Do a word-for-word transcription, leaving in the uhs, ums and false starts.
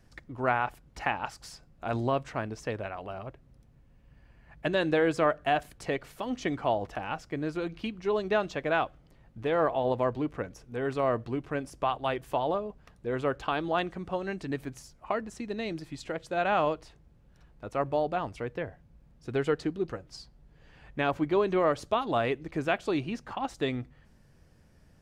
graph tasks. I love trying to say that out loud. And then there's our ftick function call task. And as we keep drilling down, check it out. There are all of our blueprints. There's our blueprint spotlight follow. There's our timeline component. And if it's hard to see the names, if you stretch that out, that's our ball bounce right there. So there's our two blueprints. Now, if we go into our spotlight, because actually he's costing